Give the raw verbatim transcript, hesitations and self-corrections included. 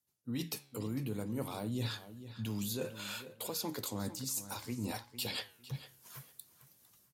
huit rue de la Muraille, douze, trois cent quatre-vingt-dix à Rignac